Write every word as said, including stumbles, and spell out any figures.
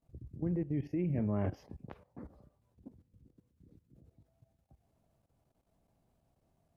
When did you see him last?